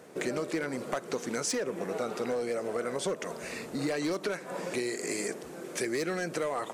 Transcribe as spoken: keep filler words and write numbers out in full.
que no tienen impacto financiero, por lo tanto no debiéramos ver a nosotros. Y hay otras que eh, se vieron en trabajo